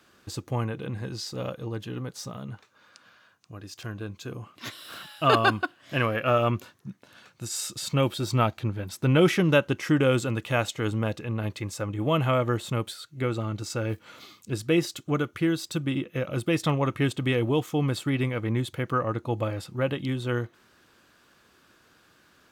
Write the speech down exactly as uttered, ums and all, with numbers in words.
disappointed in his uh, illegitimate son, what he's turned into. Um, anyway, um, this, Snopes is not convinced. The notion that the Trudeaus and the Castros met in nineteen seventy-one, however, Snopes goes on to say, is based what appears to be is based on what appears to be a willful misreading of a newspaper article by a Reddit user.